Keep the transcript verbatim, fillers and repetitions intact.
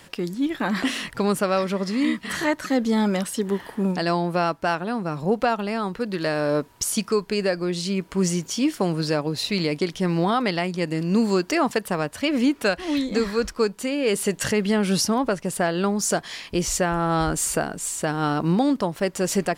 accueillir. Comment ça va aujourd'hui ? Très très bien, merci beaucoup. Alors on va parler, on va reparler un peu de la psychopédagogie positive. On vous a reçu il y a quelques mois, mais là il y a des nouveautés. En fait, ça va très vite oui. de votre côté et c'est très bien, je sens, parce que ça lance et ça, ça, ça monte en fait cette